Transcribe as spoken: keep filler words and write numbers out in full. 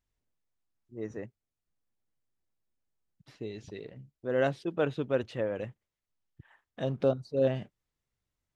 Sí, sí, sí, sí. Pero era súper, súper chévere. Entonces,